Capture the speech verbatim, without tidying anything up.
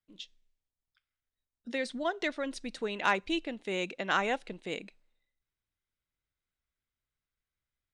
There's one difference between ipconfig and ifconfig.